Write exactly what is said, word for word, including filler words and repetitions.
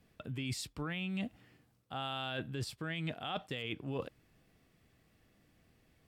the spring, uh, the spring update will.